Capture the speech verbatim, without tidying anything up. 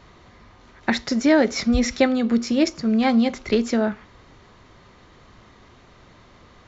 А что делать? Мне с кем-нибудь есть, у меня нет третьего.